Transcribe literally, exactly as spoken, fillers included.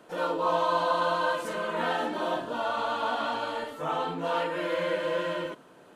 The water and the blood from thy river.